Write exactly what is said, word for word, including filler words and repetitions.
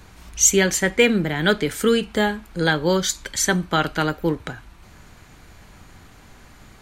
Si el setembre no té fruita, l'agost s'emporta la culpa.